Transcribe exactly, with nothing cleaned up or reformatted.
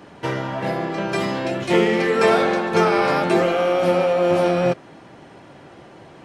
Cheer up, my brother.